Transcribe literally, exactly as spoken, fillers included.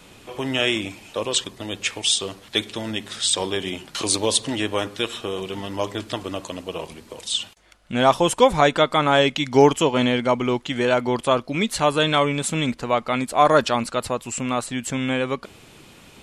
Яպոնիայի տարածք գտնվում է չորս տեկտոնիկ սալերի խզվածքում եւ այնտեղ ուրեմն մագնետն բնականաբար ավելի բարձր է։ Նրա խոսքով հայկական ԱԵԿ-ի գործող էներգաբլոկի վերագործարկումից հազար իննսուն հինգ թվականից առաջ անցկացված ուսումնասիրությունները վկայում